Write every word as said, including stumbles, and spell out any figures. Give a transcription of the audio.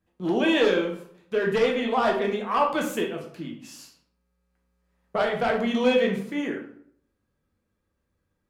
live their daily life in the opposite of peace. Right? In fact, we live in fear.